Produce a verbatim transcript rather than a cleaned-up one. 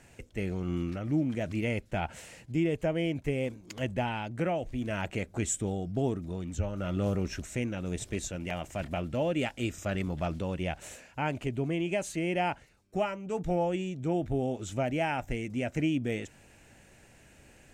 una lunga diretta direttamente da Gropina, che è questo borgo in zona Loro Ciuffenna dove spesso andiamo a far baldoria, e faremo baldoria anche domenica sera, quando poi dopo svariate diatribe